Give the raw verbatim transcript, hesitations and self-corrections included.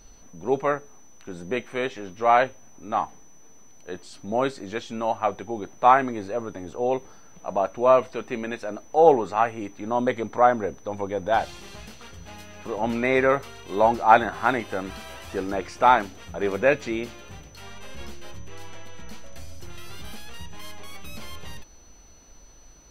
grouper because big fish is dry. No, it's moist. It's just you know how to cook it. Timing is everything. It's all about twelve thirteen minutes and always high heat. You're not making prime rib, don't forget that. From Nader, Long Island, Huntington, till next time, arrivederci.